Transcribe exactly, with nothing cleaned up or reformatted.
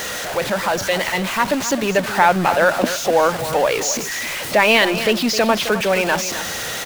with her husband and happens to be the proud mother of four boys. Diane, thank you so much for joining us.